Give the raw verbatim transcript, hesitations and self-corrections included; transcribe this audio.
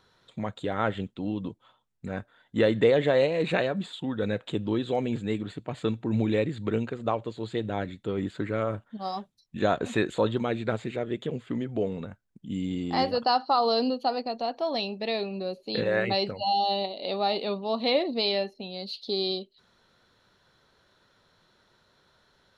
com maquiagem, tudo, né? E a ideia já é, já é absurda, né? Porque dois homens negros se passando por mulheres brancas da alta sociedade. Então isso já, Ó. já cê- só de imaginar você já vê que é um filme bom, né? É, E você tá falando, sabe que eu até tô lembrando, assim, é, mas então. é, eu, a- eu vou rever, assim, acho que